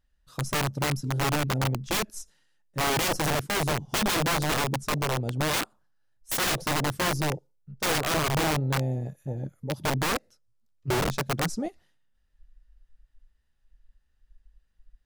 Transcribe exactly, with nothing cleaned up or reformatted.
خسارة رامس الغريب أمام الجيتس. رأس زيفوزو هم اللي بتصدروا المجموعة. سيرابس زيفوزو طبعا الآن هون بأخذوا البيت بشكل رسمي.